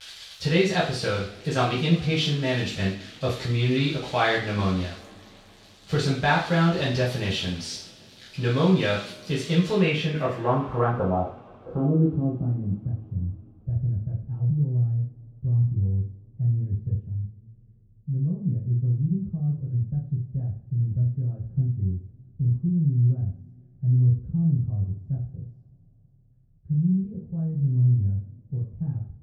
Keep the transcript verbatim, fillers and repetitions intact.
Today's episode is on the inpatient management of community-acquired pneumonia. For some background and definitions, pneumonia is inflammation of lung parenchyma commonly caused by an infection that can affect alveoli, bronchioles, and the interstitium. Pneumonia is the leading cause of infectious death in industrialized countries, including the U S, and the most common cause of sepsis. Community-acquired pneumonia, or C A P,